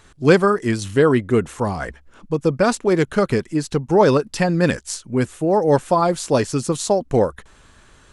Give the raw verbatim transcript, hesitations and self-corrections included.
Liver is very good fried, but the best way to cook it is to broil it ten minutes with four or five slices of salt pork.